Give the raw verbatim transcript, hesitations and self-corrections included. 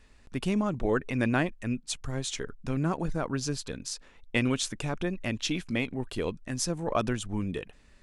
They came on board in the night and surprised her, though not without resistance, in which the captain and chief mate were killed and several others wounded.